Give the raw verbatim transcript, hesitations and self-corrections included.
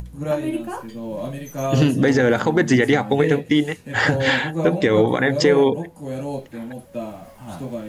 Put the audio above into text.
ぐらいなんですけど、アメリカ Bây giờ là không biết gì là đi học công nghệ thông tin đấy. Giống kiểu bọn em trêu